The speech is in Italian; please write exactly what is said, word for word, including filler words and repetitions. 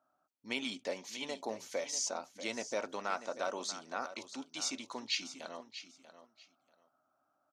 Melita infine confessa, viene perdonata da Rosina e tutti si riconciliano.